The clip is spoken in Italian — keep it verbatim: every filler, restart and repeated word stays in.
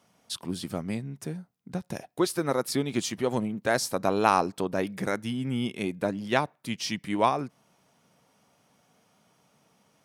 esclusivamente da te. Queste narrazioni che ci piovono in testa dall'alto, dai gradini e dagli attici più alti